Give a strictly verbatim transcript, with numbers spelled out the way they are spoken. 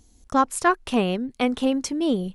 Klopstock came and came to me.